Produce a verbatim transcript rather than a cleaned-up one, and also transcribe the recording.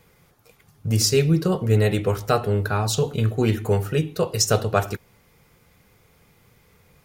Di seguito viene riportato un caso in cui il conflitto è stato particolarmente